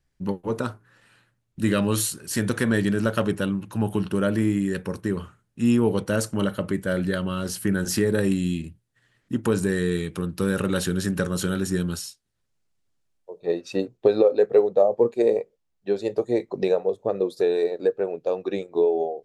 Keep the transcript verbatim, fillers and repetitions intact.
Bogotá. Digamos, siento que Medellín es la capital como cultural y deportiva. Y Bogotá es como la capital ya más financiera y, y pues de pronto de relaciones internacionales y demás. Ok, sí, pues lo- le preguntaba porque yo siento que, digamos, cuando usted le pregunta a un gringo